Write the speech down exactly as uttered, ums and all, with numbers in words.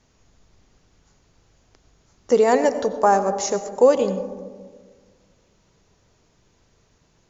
ты реально тупая вообще в корень